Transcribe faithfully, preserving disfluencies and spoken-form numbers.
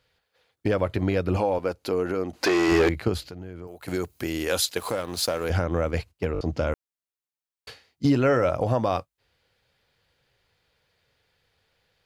Vi har varit i Medelhavet och runt i kusten. Nu åker vi upp i Östersjön så här, och är här några veckor och sånt där. Gillar du det? Och han bara...